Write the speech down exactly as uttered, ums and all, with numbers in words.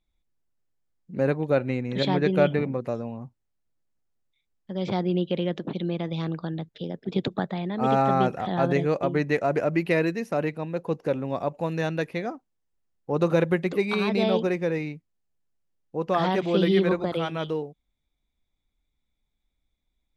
मेरे को करनी ही नहीं, तो जब मुझे शादी करनी होगी नहीं। मैं बता दूंगा। अगर शादी नहीं करेगा तो फिर मेरा ध्यान कौन रखेगा? तुझे तो पता है ना आ, मेरी तबीयत आ खराब देखो, रहती है। अभी देख, अभी अभी कह रही थी सारे काम मैं खुद कर लूंगा, अब कौन ध्यान रखेगा? वो तो घर पे तो टिकेगी ही आ नहीं, जाए। नौकरी करेगी। वो तो आके घर से बोलेगी ही वो मेरे को खाना करेगी। दो।